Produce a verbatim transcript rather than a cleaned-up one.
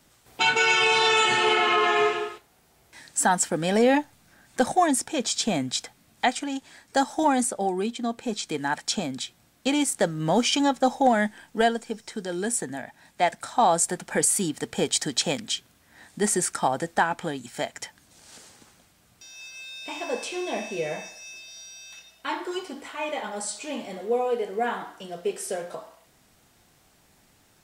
Sounds familiar? The horn's pitch changed. Actually, the horn's original pitch did not change. It is the motion of the horn relative to the listener that caused the perceived pitch to change. This is called the Doppler effect. I have a tuner here. I'm going to tie it on a string and whirl it around in a big circle.